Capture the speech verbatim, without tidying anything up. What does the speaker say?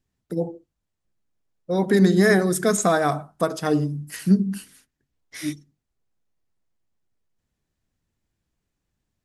तो टोपी नहीं है, उसका साया, परछाई।